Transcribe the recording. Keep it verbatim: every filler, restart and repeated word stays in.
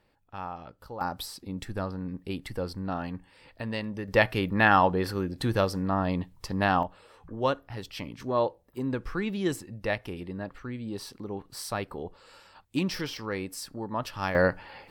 uh, collapse in two thousand eight, two thousand nine, and then the decade now, basically the two thousand nine to now, what has changed? Well, in the previous decade, in that previous little cycle, interest rates were much higher.